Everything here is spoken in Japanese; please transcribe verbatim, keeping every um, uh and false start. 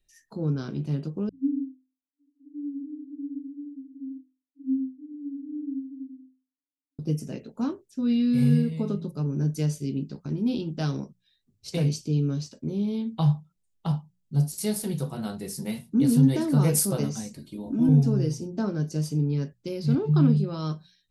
コーナーみたいなところで、お手伝いとか、そういうこととかも夏休みとかにね、インターンをしたりしていましたね。あ、あ、夏休みとかなんですね。うん、休みのいっかげつとか長い時を。うん、そうです。インターンを夏休みにやって、その他の日は、